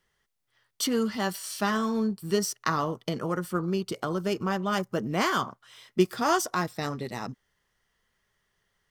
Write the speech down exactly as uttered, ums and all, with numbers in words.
to have found this out in order for me to elevate my life. But now, because I found it out,